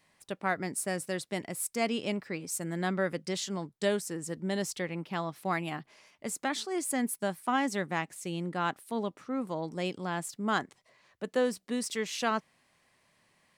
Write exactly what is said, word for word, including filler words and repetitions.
Department says there's been a steady increase in the number of additional doses administered in California, especially since the Pfizer vaccine got full approval late last month. But those booster shots